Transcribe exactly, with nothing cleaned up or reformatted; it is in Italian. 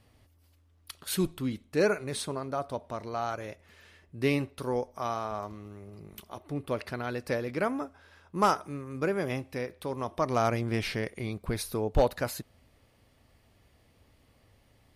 su Twitter, ne sono andato a parlare dentro a, appunto al canale Telegram, ma mh, brevemente torno a parlare invece in questo podcast.